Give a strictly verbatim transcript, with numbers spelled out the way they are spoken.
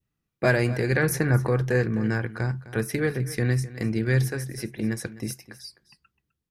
Para integrarse en la corte del monarca, recibe lecciones en diversas disciplinas artísticas.